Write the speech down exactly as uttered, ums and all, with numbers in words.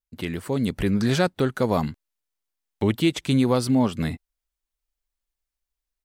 телефоне принадлежат только вам. Утечки невозможны.